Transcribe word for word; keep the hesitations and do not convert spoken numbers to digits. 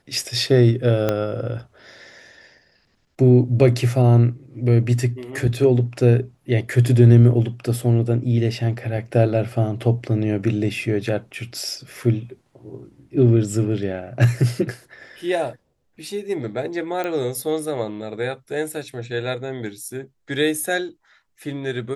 İşte şey eee, bu Baki falan böyle bir Hı tık hı. kötü olup da yani kötü dönemi olup da sonradan iyileşen karakterler falan toplanıyor, birleşiyor. Cart curt full ıvır zıvır ya. Ya bir şey diyeyim mi? Bence Marvel'ın son zamanlarda yaptığı en saçma şeylerden birisi bireysel filmleri